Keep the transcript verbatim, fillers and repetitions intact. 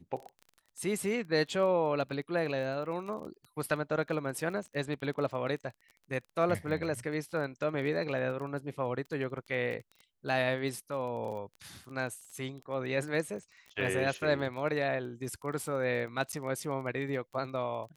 un poco. Sí, sí, de hecho la película de Gladiador uno, justamente ahora que lo mencionas, es mi película favorita. De todas las películas que he visto en toda mi vida, Gladiador uno es mi favorito. Yo creo que la he visto pf, unas cinco o diez veces. Me sé Sí, hasta de sí. memoria el discurso de Máximo Décimo Meridio cuando